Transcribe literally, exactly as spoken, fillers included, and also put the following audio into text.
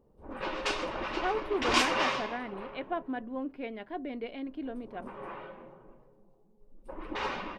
Paw tugo mar Kasarani e pap maduong' Kenya ka bende en kilomita